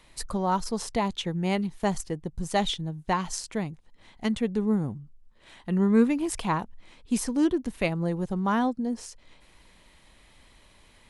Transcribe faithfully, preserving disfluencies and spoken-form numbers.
His colossal stature manifested the possession of vast strength, entered the room, and removing his cap, he saluted the family with a mildness